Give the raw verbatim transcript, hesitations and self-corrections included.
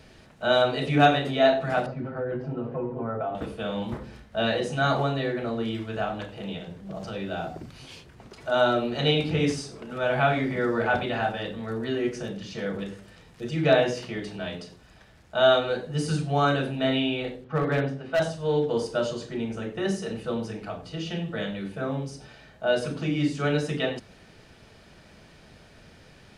Um, if you haven't yet, perhaps you've heard some of the folklore about the film. Uh, it's not one that you're going to leave without an opinion, I'll tell you that. Um, in any case, no matter how you're here, we're happy to have it, and we're really excited to share it with, with you guys here tonight. Um, this is one of many programs at the festival, both special screenings like this and films in competition, brand new films. Uh, so please join us again.